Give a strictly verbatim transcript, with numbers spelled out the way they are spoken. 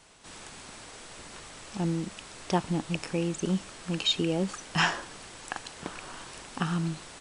I'm definitely crazy, like she is. um,